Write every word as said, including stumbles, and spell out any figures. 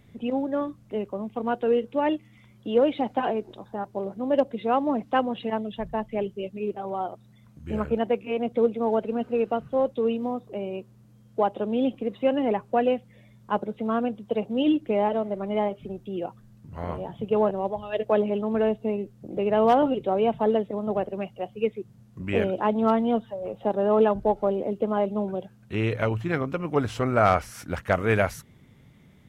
veintiuno eh, con un formato virtual, y hoy ya está, eh, o sea, por los números que llevamos, estamos llegando ya casi a los diez mil graduados. Bien. Imagínate que en este último cuatrimestre que pasó tuvimos eh, cuatro mil inscripciones, de las cuales aproximadamente tres mil quedaron de manera definitiva. Ah. Eh, así que bueno, vamos a ver cuál es el número de, ese, de graduados, y todavía falta el segundo cuatrimestre, así que sí, eh, año a año se, se redobla un poco el, el tema del número. Eh, Agustina, contame cuáles son las, las carreras